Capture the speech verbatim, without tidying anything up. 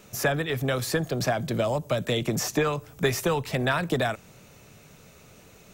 Seven if no symptoms have developed, but they can still, they still cannot get out.